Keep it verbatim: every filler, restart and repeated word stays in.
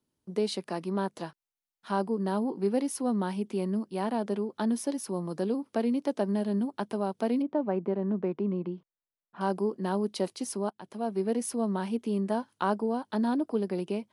ಉದ್ದೇಶಕ್ಕಾಗಿ ಮಾತ್ರ. ಹಾಗೂ ನಾವು ವಿವರಿಸುವ ಮಾಹಿತಿಯನ್ನು ಯಾರಾದರೂ ಅನುಸರಿಸುವ ಮೊದಲು ಪರಿಣಿತ ತಜ್ಞರನ್ನು ಅಥವಾ ಪರಿಣಿತ ವೈದ್ಯರನ್ನು ಭೇಟಿ ನೀಡಿ. ಹಾಗೂ ನಾವು ಚರ್ಚಿಸುವ ಅಥವಾ ವಿವರಿಸುವ ಮಾಹಿತಿಯಿಂದ ಆಗುವ ಅನಾನುಕೂಲಗಳಿಗೆ